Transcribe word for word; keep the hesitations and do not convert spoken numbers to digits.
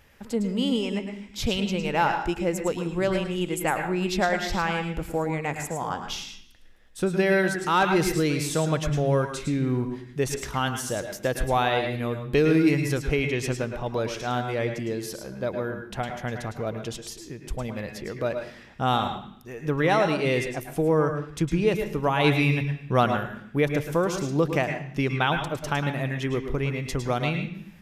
often mean changing it up, because what you really need is that recharge time before your next launch. So there's obviously so much more to this concept. That's why, you know, billions of pages have been published on the ideas that we're t- trying to talk about in just twenty minutes here. But um, the reality is, for to be a thriving runner, we have to first look at the amount of time and energy we're putting into running